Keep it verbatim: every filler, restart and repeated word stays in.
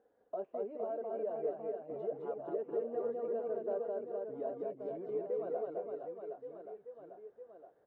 असेही भारतीय आहेत जे आपल्या सैन्यावर टीका करतात याची जीव येते मला.